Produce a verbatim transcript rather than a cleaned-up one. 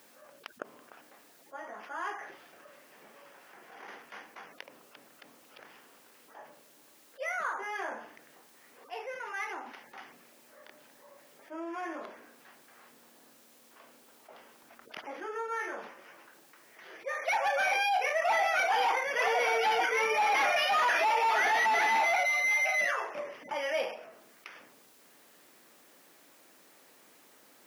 What the fuck? ¡Yo! No. Es un humano. Es un humano. Es un humano. ¡No, ya se muere! ¡Ya se muere! ¡Ay, bebé!